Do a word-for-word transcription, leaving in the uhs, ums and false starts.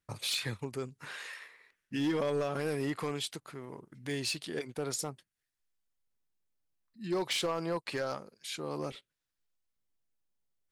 Bir şey oldun. İyi vallahi aynen iyi konuştuk. Değişik, enteresan. Yok şu an yok ya şu aralar.